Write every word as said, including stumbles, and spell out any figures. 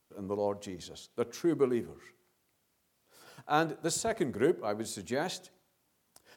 in the Lord Jesus, the true believers. And the second group, I would suggest,